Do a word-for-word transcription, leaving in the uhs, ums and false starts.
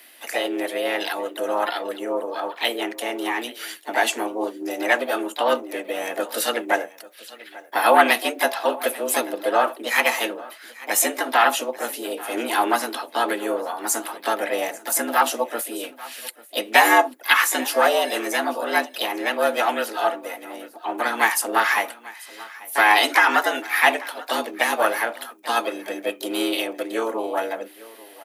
هتلاقي ان الريال او الدولار او اليورو او ايا كان يعني مبقاش موجود، لان ده بيبقى مرتبط باقتصاد البلد. فهو انك انت تحط فلوسك بالدولار دي حاجه حلوه، بس انت متعرفش بكره في ايه، فاهمني؟ او مثلا تحطها باليورو او مثلا تحطها بالريال، بس انت متعرفش بكره في ايه. الذهب احسن شويه، لان زي ما بقول لك يعني ده بقى بعمله الارض، يعني عمرها ما هيحصل لها حاجه. فانت عامه حابب تحطها بالذهب ولا حابب تحطها بالجنيه باليورو ولا بال